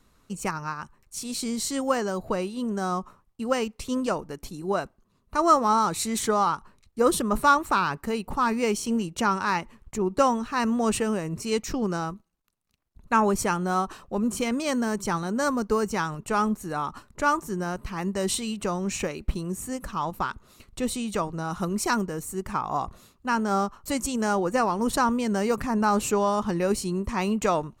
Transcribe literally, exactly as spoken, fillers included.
讲啊，其实是为了回应呢一位听友的提问。他问王老师说啊，有什么方法可以跨越心理障碍，主动和陌生人接触呢？那我想呢，我们前面呢讲了那么多讲庄子啊，庄子呢谈的是一种水平思考法，就是一种呢横向的思考哦。那呢最近呢我在网络上面呢又看到说很流行谈一种